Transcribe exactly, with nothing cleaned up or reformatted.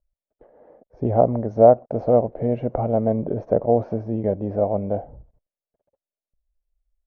Sie haben gesagt, das Europäische Parlament ist der große Sieger dieser Runde.